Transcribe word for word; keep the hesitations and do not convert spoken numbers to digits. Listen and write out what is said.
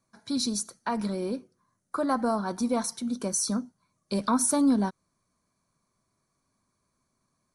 Pigiste agréé, collabore à diverses publications et enseigne la